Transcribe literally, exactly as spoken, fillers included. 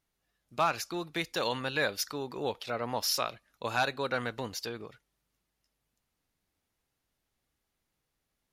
Barrskog bytte om med lövskog, åkrar och mossar och herrgårdar med bondstugor.